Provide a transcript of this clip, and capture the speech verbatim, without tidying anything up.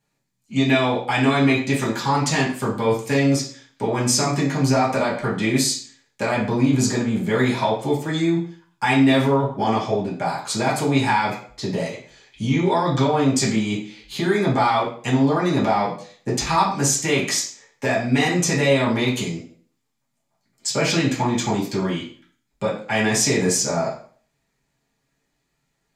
you know, I know I make different content for both things, but when something comes out that I produce that I believe is going to be very helpful for you, I never want to hold it back. So that's what we have today. You are going to be hearing about and learning about the top mistakes that men today are making, especially in twenty twenty-three. But, and I say this, uh,